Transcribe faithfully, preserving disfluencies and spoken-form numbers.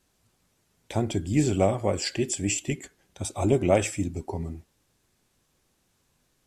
Tante Gisela war es stets wichtig, dass alle gleich viel bekommen.